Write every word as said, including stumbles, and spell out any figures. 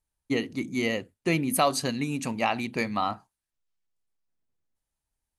也也也对你造成另一种压力，对吗？